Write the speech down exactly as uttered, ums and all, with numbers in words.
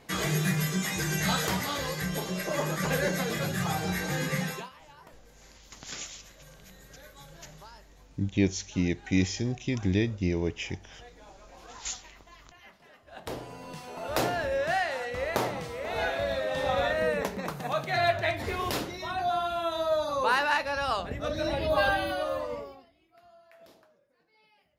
Детские песенки для девочек. Bye bye करो।